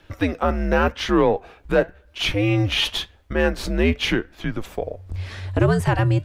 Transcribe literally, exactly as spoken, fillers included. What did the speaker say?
something unnatural that changed man's nature through the fall. 여러분, 사람이